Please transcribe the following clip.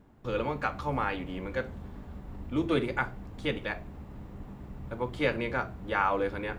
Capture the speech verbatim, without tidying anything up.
เผลอแล้วมันกลับเข้ามาอยู่ดีมันก็รู้ตัวดีอ่ะเครียดอีกแล้วแล้วพอเครียดนี้ก็ยาวเลยคราวนี้